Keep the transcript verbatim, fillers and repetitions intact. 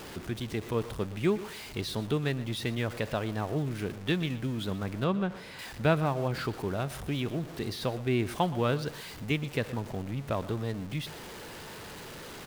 Le petit épeautre bio et son domaine du Seigneur Katharina Rouge deux mille douze en Magnum, bavarois chocolat, fruits, routes et sorbets framboises, délicatement conduits par domaine du